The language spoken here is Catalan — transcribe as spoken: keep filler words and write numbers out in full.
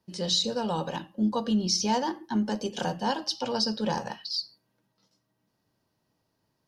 La realització de l'obra, un cop iniciada, han patit retards per les aturades.